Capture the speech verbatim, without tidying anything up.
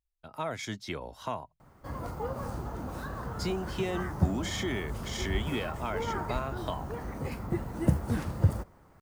二十九号，今天不是十月二十八号。